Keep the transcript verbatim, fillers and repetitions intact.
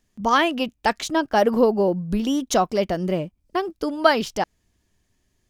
ಬಾಯ್ಗಿಟ್ಟ್ ತಕ್ಷಣ ಕರ್ಗ್‌ಹೋಗೋ ಬಿಳಿ ಚಾಕ್ಲೇಟ್ ಅಂದ್ರೆ ನಂಗ್ ತುಂಬಾ ಇಷ್ಟ.